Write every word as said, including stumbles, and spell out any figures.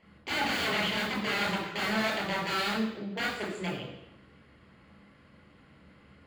What's its name?